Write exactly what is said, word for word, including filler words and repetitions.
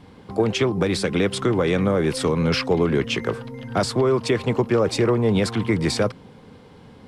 Кончил Борисоглебскую военную авиационную школу летчиков. Освоил технику пилотирования нескольких десятков